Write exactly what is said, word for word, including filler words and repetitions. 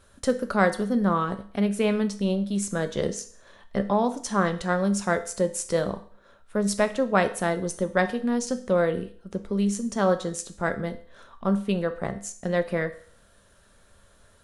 took the cards with a nod, and examined the inky smudges, and all the time Tarling's heart stood still, for Inspector Whiteside was the recognized authority of the Police Intelligence Department on fingerprints and their character.